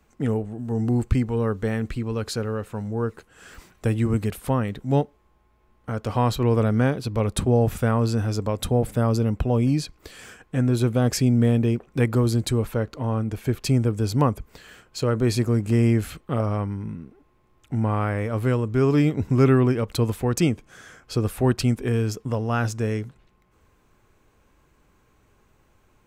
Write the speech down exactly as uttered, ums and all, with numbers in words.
you know, remove people or ban people, et cetera, from work, that you would get fined. Well, at the hospital that I'm at, it's about a twelve thousand, has about twelve thousand employees, and there's a vaccine mandate that goes into effect on the fifteenth of this month. So I basically gave um, my availability literally up till the fourteenth. So the fourteenth is the last day